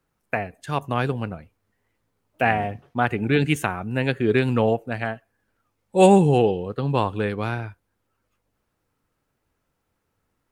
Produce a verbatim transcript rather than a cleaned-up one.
แต่ชอบน้อยลงมาหน่อยแต่มาถึงเรื่องที่สามนั่นก็คือเรื่องโนบนะฮะโอ้โหต้องบอกเลยว่า